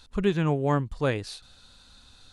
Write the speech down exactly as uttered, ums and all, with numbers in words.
Put it in a warm place.